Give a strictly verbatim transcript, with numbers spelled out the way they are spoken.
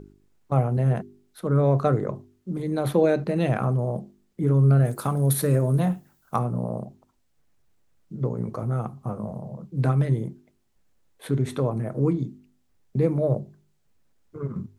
だからね、それはわかるよ。みんなそうやってね、あの、いろんなね、可能性をね、あの、どういうのかな、あの、ダメにする人はね、多い。でも、うん、